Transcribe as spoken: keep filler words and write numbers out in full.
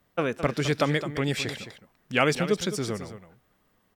protože tam je úplně všechno. Dělali jsme to před sezónou.